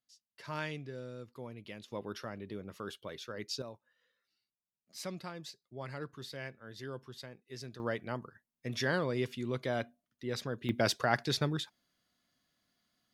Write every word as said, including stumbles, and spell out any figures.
kind of going against what we're trying to do in the first place, right? So sometimes one hundred percent or zero percent isn't the right number. And generally, if you look at the S M R P best practice numbers,